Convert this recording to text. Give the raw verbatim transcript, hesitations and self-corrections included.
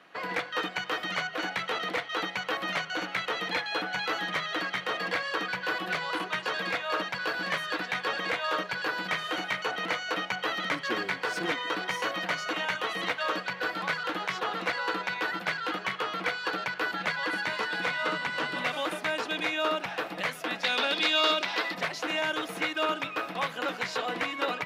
عروسی دار می آخر آخر شادی دار